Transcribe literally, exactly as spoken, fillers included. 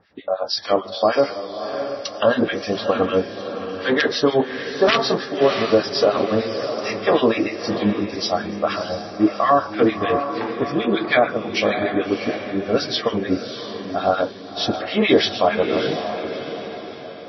uh, Scotland Spider and Big Team Spider-Man figure. So there are some four of this uh, way, particularly to do with the design behind. They are pretty big. If we look at them and try to maybe look at them, this is from the uh, Superior Spider-Man.